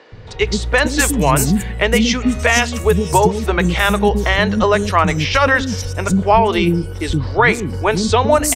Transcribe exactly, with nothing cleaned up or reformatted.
expensive ones, and they shoot fast with both the mechanical and electronic shutters, and the quality is great. When someone